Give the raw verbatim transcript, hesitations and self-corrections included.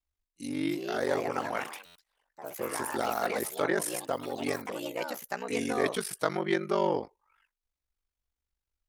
y hay alguna muerte. Entonces la la historia se está moviendo. Y de hecho se está moviendo Y de hecho se está moviendo